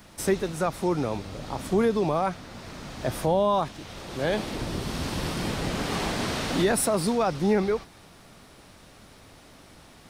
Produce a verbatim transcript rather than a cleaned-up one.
Aceita desaforo não, a fúria do mar é forte, né? E essa zoadinha, meu...